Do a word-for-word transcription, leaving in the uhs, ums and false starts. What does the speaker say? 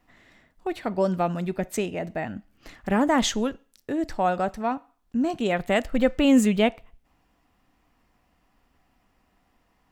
hogyha gond van mondjuk a cégedben. Ráadásul őt hallgatva megérted, hogy a pénzügyek